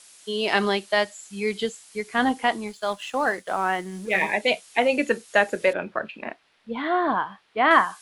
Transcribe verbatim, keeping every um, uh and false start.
me, I'm like, that's you're just you're kind of cutting yourself short on. Yeah, I think I think it's a that's a bit unfortunate. Yeah, yeah.